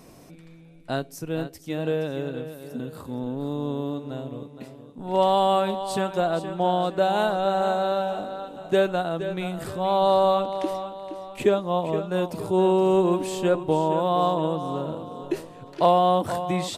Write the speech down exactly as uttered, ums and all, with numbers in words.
عطرت گرفت خونه رو. وای چقدر مادر دلم میخواد که حالت خوب شه بازم. آخ دیش